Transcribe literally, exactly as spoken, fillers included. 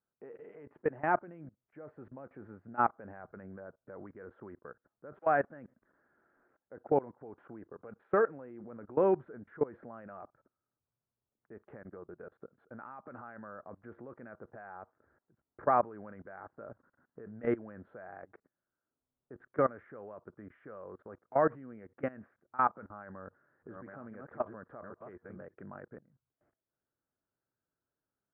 it's been happening just as much as it's not been happening that, that we get a sweeper. That's why I think a quote-unquote sweeper. But certainly when the Globes and Choice line up, it can go the distance. And Oppenheimer, I'm just looking at the path, probably winning BAFTA. It may win SAG. It's going to show up at these shows. Like, arguing against Oppenheimer is becoming a tougher and tougher case to make, in my opinion.